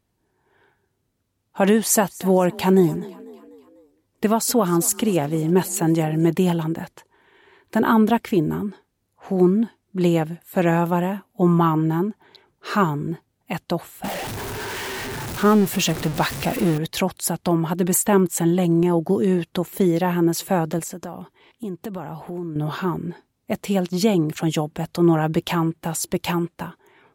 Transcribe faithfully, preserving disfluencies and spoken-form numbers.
Har du sett vår kanin? Det var så han skrev i Messenger-meddelandet. Den andra kvinnan, hon blev förövare och mannen, han ett offer. Han försökte backa ur trots att de hade bestämt sedan länge att gå ut och fira hennes födelsedag. Inte bara hon och han. Ett helt gäng från jobbet och några bekantas bekanta.